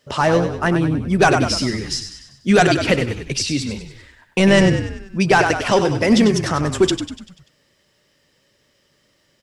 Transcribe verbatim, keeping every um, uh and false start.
pile. I mean, you gotta be serious. You gotta be kidding me. Excuse me. And then we got the Kelvin Benjamin's comments, which